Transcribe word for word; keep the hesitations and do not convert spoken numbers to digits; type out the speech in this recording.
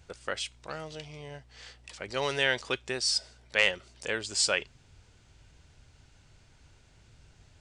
the fresh browser here. If I go in there and click this, bam, there's the site.